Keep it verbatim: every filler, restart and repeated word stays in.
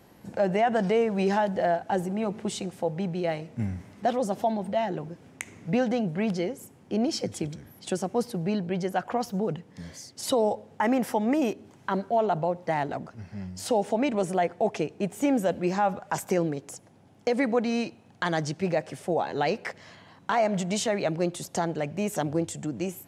Uh, the other day we had uh, Azimio pushing for B B I. Mm. That was a form of dialogue. Building bridges initiative. It was supposed to build bridges across board. Yes. So, I mean, for me, I'm all about dialogue. Mm-hmm. So for me, it was like, okay, it seems that we have a stalemate. Everybody anajipiga kifua, like, I am judiciary, I'm going to stand like this, I'm going to do this.